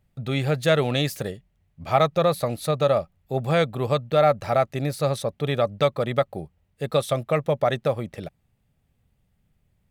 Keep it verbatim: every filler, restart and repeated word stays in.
ଦୁଇହଜାର ଉଣେଇଶରେ ଭାରତର ସଂସଦର ଉଭୟ ଗୃହ ଦ୍ୱାରା ଧାରା ତିନିଶହ ସତୁରି ରଦ୍ଦ କରିବାକୁ ଏକ ସଂକଳ୍ପ ପାରିତ ହୋଇଥିଲା ।